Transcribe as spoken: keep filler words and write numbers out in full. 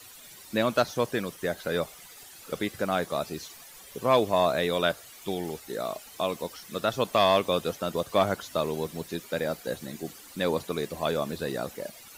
ne on tässä sotinut, tiiäksä, jo, jo pitkän aikaa. Siis rauhaa ei ole tullut ja alkoks, no tässä sota alkoi jostain tuhatkahdeksansataaluvulta, mutta sitten periaatteessa niin kuin Neuvostoliiton hajoamisen jälkeen